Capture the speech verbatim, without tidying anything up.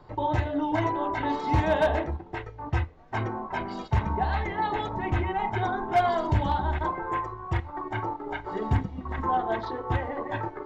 pour louer notre Dieu. Car il a montré qu'il est un grand roi, c'est lui qui nous a rachetés.